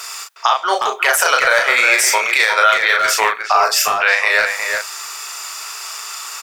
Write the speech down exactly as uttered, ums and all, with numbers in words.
आप लोगों को कैसा लग रहा है ये सुन के, अगर आप ये एपिसोड आज सुन रहे हैं या